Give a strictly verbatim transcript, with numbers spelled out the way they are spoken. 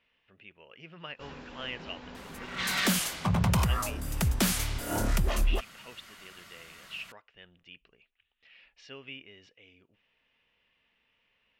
from people, even my own clients often. I mean, she posted the other day that struck them deeply. Sylvie is a